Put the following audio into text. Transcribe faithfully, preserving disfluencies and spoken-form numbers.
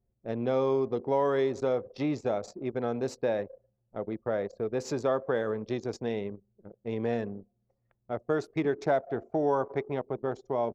and know the glories of Jesus even on this day, uh, we pray. So this is our prayer in Jesus' name. Uh, amen. Uh, First Peter chapter four, picking up with verse twelve.